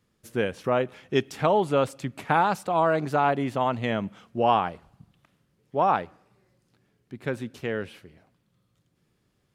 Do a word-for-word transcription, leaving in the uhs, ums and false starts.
this, right? It tells us to cast our anxieties on him. Why? Why? Because he cares for you.